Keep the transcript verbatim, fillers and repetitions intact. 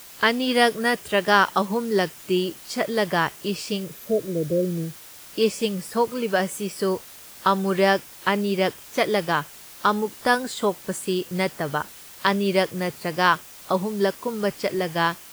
ꯑꯅꯤꯔꯛ ꯅꯠꯇ꯭ꯔꯒ ꯑꯍꯨꯝꯂꯛꯇꯤ ꯆꯠꯂꯒ ꯏꯁꯤꯡ ꯁꯣꯛꯂꯨꯗꯣꯏꯅꯤ꯫ ꯏꯁꯤꯡ ꯁꯣꯛꯂꯤꯕ ꯑꯁꯤꯁꯨ ꯑꯃꯨꯔꯛ ꯑꯅꯤꯔꯛ ꯆꯠꯂꯒ ꯑꯃꯨꯛꯇꯪ ꯁꯣꯛꯄꯁꯤ ꯅꯠꯇꯕ ꯑꯅꯤꯔꯛ ꯅꯠꯇ꯭ꯔꯒ ꯑꯍꯨꯝꯂꯛꯀꯨꯝꯕ ꯆꯠꯂꯒ